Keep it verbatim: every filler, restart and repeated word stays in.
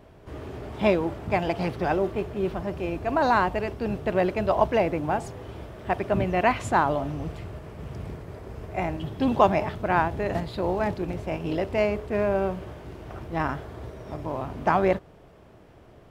Hij ook, kennelijk heeft wel ook even gekeken. Maar later, toen, terwijl ik in de opleiding was, heb ik hem in de rechtszaal ontmoet. En toen kwam hij echt praten en zo. En toen is hij de hele tijd, uh, ja, dan weer